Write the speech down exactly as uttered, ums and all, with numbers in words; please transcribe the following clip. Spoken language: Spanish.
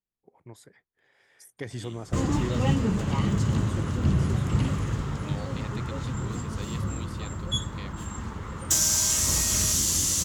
o no sé, que sí son más agresivas. No, fíjate que lo que tú dices ahí es muy cierto, porque